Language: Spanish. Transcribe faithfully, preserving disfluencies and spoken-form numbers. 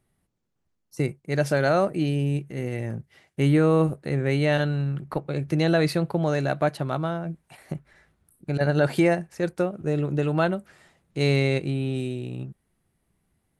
Sí, era sagrado y eh, ellos eh, veían, co- eh, tenían la visión como de la Pachamama, en la analogía, ¿cierto? Del, del humano. eh, y,